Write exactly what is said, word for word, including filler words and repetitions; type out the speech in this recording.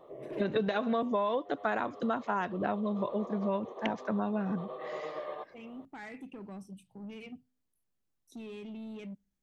Eu, eu dava uma volta, parava, tomava água, dava uma outra volta, parava, tomava água. Tem um parque que eu gosto de correr, que ele é